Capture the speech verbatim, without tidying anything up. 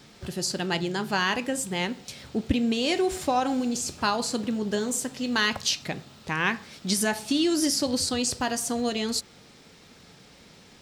Professora Marina Vargas, né? O primeiro Fórum Municipal sobre Mudança Climática, tá? Desafios e soluções para São Lourenço